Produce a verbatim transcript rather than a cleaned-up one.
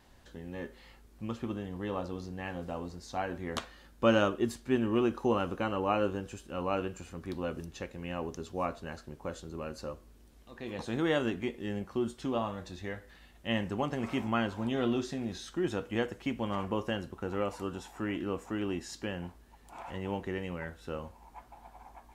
screen. That most people didn't even realize it was a Nano that was inside of here. But uh, it's been really cool. I've gotten a lot of interest, a lot of interest from people that have been checking me out with this watch and asking me questions about it. So, okay, guys. So here we have the. It includes two Allen wrenches here, and the one thing to keep in mind is when you're loosening these screws up, you have to keep one on both ends because or else it'll just free, it'll freely spin, and you won't get anywhere. So,